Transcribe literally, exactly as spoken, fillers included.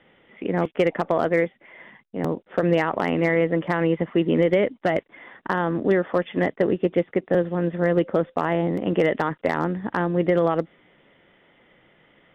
you know, get a couple others, you know, from the outlying areas and counties if we needed it. But um, we were fortunate that we could just get those ones really close by and, and get it knocked down. Um, we did a lot of